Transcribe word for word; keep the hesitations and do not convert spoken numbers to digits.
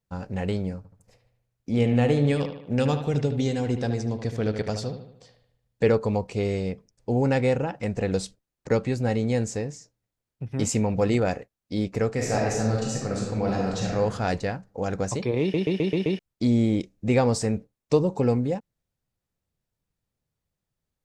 a Nariño. Y en Nariño, no me acuerdo bien ahorita mismo qué fue lo que pasó, pero como que hubo una guerra entre los propios nariñenses y Ujú. Simón Bolívar. Y creo que esa, esa noche se conoce como la Noche Roja allá o algo Ok. así. Y digamos, en todo Colombia